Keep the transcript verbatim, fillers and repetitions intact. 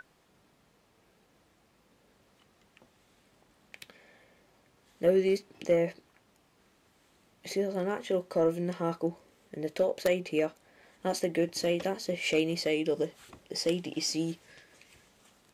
Now these the see there's a natural curve in the hackle in the top side here. That's the good side, that's the shiny side, or the, the side that you see